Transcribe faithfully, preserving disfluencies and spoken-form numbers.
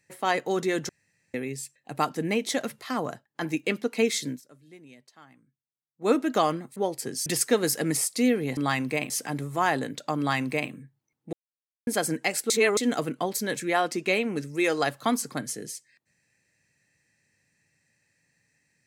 sci-fi audio drama series about the nature of power and the implications of linear time. Woebegone Walters discovers a mysterious online game and a violent online game. What as an exploration of an alternate reality game with real-life consequences.